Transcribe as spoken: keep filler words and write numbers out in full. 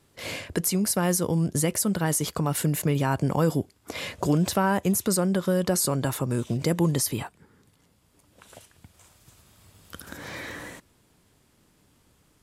beziehungsweise um sechsunddreißig Komma fünf Milliarden Euro. Grund war insbesondere das Sondervermögen der Bundeswehr.